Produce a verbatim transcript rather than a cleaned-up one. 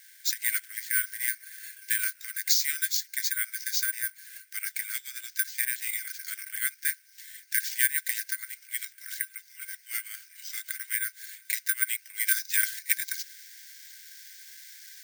se quiere la provincia de Almería de las conexiones que serán necesarias para que el agua de los terciarios llegue a los regantes, terciarios que ya estaban incluidos, por ejemplo, como el de Cueva, Mojácar, Carovera, que estaban incluidas ya en este